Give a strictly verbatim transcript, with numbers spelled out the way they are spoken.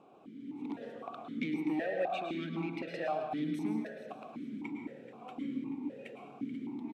Is that what you want me to tell Vincent?